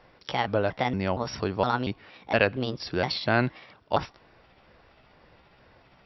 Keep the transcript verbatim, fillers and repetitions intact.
kell beletenni ahhoz, hogy valami eredmény szülessen, azt